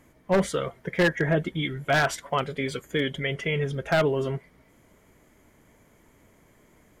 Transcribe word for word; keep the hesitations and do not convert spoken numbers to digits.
Also, the character had to eat vast quantities of food to maintain his metabolism.